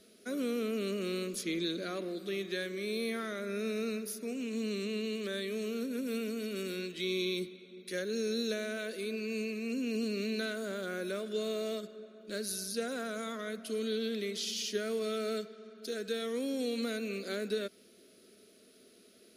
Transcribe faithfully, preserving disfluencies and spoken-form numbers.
في الأرض جميعا ثم ينجيه كلا إنها لظى نزاعة للشوى تدعو من أدبر